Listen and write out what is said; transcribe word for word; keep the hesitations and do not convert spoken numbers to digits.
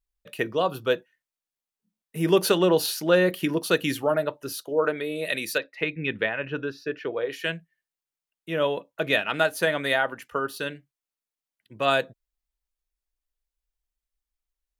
kid gloves, but he looks a little slick. He looks like he's running up the score to me, and he's like taking advantage of this situation. You know, again, I'm not saying I'm the average person, but